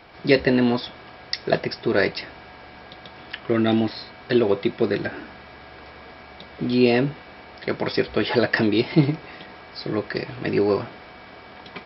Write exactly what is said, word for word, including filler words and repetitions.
ya tenemos la textura hecha. Clonamos el logotipo de la G M, que por cierto ya la cambié, solo que me dio hueva.